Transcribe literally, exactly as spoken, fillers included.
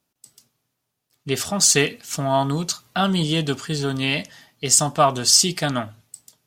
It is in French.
Les Français font en outre un millier de prisonniers et s'emparent de six canons.